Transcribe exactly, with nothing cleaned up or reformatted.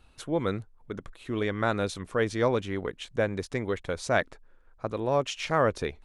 This woman, with the peculiar manners and phraseology which then distinguished her sect, had a large charity,